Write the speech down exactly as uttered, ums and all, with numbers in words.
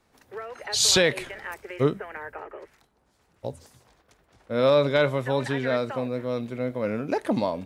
Sick. Uh. Wat? Ja, dat rijden voor het volgende season uit. Kan ik wel natuurlijk komen. Lekker man.